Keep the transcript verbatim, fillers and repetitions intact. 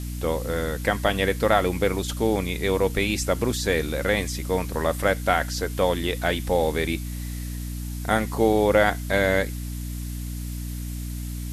Eh, campagna elettorale, un Berlusconi europeista a Bruxelles, Renzi contro la flat tax, toglie ai poveri. Ancora eh,